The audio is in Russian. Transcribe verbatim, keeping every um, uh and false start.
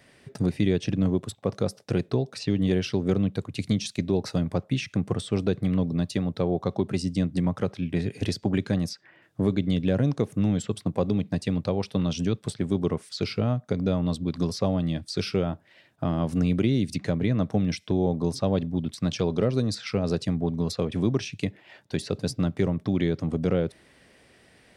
В эфире очередной выпуск подкаста Trade Talk. Сегодня я решил вернуть такой технический долг своим подписчикам, порассуждать немного на тему того, какой президент, демократ или республиканец выгоднее для рынков, ну и, собственно, подумать на тему того, что нас ждет после выборов в США, когда у нас будет голосование в США а, в ноябре и в декабре. Напомню, что голосовать будут сначала граждане США, затем будут голосовать выборщики, то есть, соответственно, на первом туре там выбирают